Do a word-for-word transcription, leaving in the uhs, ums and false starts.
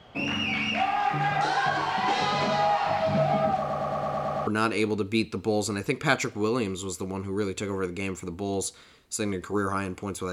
Were not able to beat the Bulls, and I think Patrick Williams was the one who really took over the game for the Bulls, setting a career high in points with